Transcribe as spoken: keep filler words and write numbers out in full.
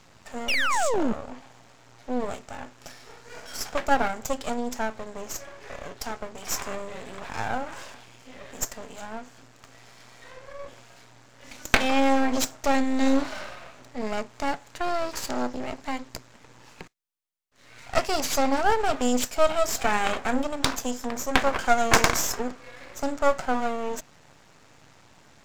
Um, so, ooh, like that. Just put that on. Take any top and base, uh, top or base coat you have. Base coat you have. And we're just gonna let that dry, so I'll be right back. Okay, so now that my base coat has dried, I'm gonna be taking simple colors, simple colors,